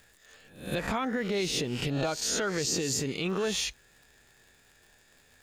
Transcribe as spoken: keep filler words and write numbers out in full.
The congregation conducts services in English,